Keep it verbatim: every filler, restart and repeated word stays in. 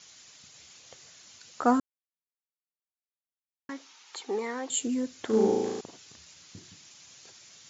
как играть мяч ютуб